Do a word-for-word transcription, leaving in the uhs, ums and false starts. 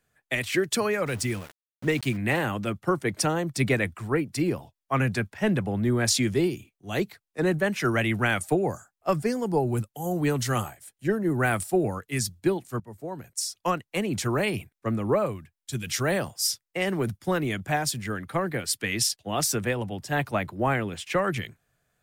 at your Toyota dealer, making now the perfect time to get a great deal on a dependable new S U V, like an adventure-ready RAV four. Available with all-wheel drive, your new RAV four is built for performance on any terrain, from the road to the trails. And with plenty of passenger and cargo space, plus available tech like wireless charging,